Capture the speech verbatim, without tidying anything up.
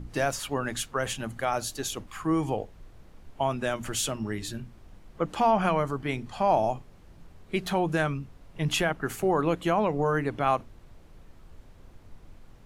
deaths were an expression of God's disapproval on them for some reason. But Paul, however, being Paul, he told them in chapter four, look, y'all are worried about